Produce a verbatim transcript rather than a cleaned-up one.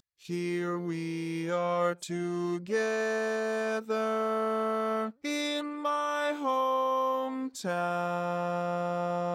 Here we are together in my hometown.